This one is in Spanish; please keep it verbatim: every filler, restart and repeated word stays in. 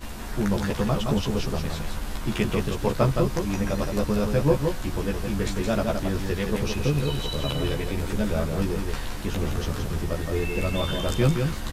un objeto más como sobre su mesa. Y que entonces, por tanto, tiene capacidad de poder hacerlo y poder investigar a partir del cerebro positrónico, que es la realidad que tiene al final el androide, que es uno de los personajes principales de la nueva generación.